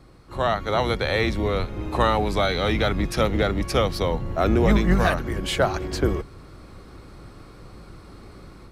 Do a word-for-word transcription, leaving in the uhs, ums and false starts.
Cry, because I was at the age where crying was like, oh, you got to be tough, you got to be tough. So I knew you, I didn't you cry. You had to be in shock, too.